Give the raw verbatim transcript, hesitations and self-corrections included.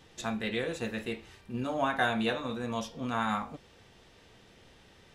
anteriores, es decir, no ha cambiado, no tenemos una